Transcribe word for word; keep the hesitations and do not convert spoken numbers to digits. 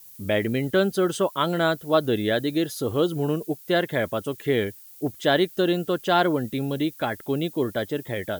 Badminton चडसो आंगणांत वा दर्यादेगेर सहज म्हुणून उक्त्यार खेळपाचो खेळ, उपचारीक तरेन तो चार वण्टींमदीं काटकोनी कोर्टाचेर खेळटात.